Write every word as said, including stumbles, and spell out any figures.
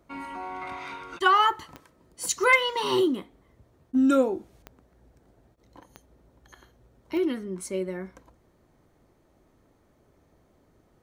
Stop screaming! No. I had nothing to say there.